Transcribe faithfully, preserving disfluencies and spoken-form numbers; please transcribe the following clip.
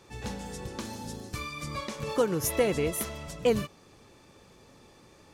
Con ustedes, el